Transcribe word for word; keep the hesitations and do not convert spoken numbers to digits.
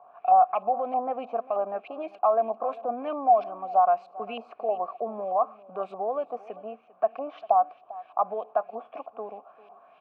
або вони не вичерпали необхідність, але ми просто не можемо зараз у військових умовах дозволити собі такий штат або таку структуру.